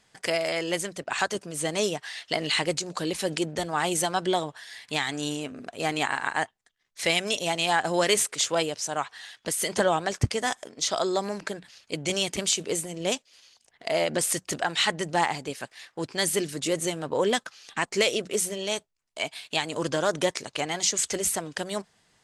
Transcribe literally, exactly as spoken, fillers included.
ك لازم تبقى حاطط ميزانية، لأن الحاجات دي مكلفة جدًا وعايزة مبلغ يعني يعني ع فاهمني؟ يعني هو risk شوية بصراحة، بس أنت لو عملت كده إن شاء الله ممكن الدنيا تمشي بإذن الله. آآ بس تبقى محدد بقى أهدافك، وتنزّل فيديوهات زي ما باقول لك، هتلاقي بإذن الله آآ يعني أوردرات جات لك. يعني أنا شُفت لسه من كام يوم